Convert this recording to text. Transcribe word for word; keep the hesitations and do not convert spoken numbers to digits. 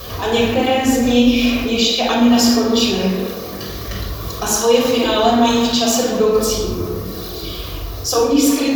A některé z nich ještě ani neskončily. A svoje finále mají v čase budoucí. Jsou v nich skryté